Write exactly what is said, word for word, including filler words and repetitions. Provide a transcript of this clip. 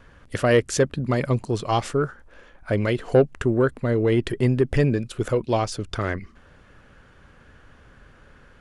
If I accepted my uncle's offer, I might hope to work my way to independence without loss of time.